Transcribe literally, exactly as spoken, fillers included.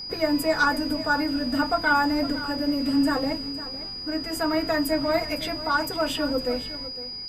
यांचे आज दुपारी वृद्धापकाळाने दुःखद निधन झाले। मृत्यूसमयी त्यांचे वय एकशे पाच वर्ष होते।